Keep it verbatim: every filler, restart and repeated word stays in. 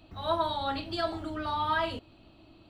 โอ้โหนิดเดียวมึงดูรอย